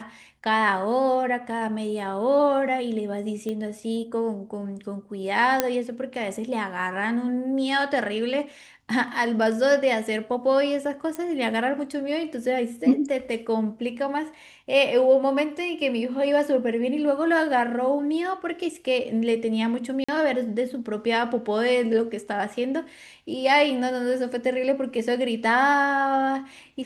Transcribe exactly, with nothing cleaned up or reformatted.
cada hora, cada media hora y le vas diciendo así con, con, con cuidado y eso porque a veces le agarran un miedo terrible a- al vaso de hacer popó y esas cosas y le agarran mucho miedo y entonces ahí se te, te complica más. Eh, hubo un momento en que mi hijo iba súper bien y luego lo agarró un miedo porque es que le tenía mucho miedo a ver de su propia popó de lo que estaba haciendo y ay, no, no, no, eso fue terrible porque eso gritaba.